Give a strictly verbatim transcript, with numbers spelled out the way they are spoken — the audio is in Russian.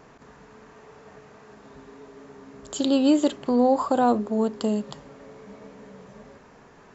телевизор плохо работает